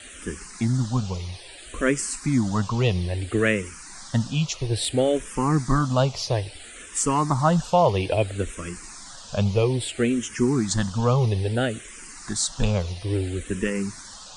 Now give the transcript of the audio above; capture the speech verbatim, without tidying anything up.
In the woodway, Christ's few were grim and grey, and each with a small, far bird-like sight saw the high folly of the fight. And though strange joys had grown in the night, despair grew with the day.